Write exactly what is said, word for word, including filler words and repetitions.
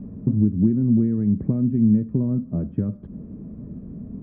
with women wearing plunging necklines are just